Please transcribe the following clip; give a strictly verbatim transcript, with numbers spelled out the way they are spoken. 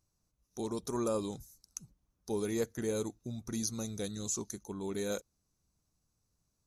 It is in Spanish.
Por otro lado, podría crear un prisma engañoso que colorea